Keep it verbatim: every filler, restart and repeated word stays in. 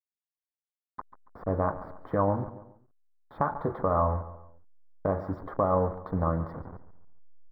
So that's John chapter twelve, verses twelve to nineteen.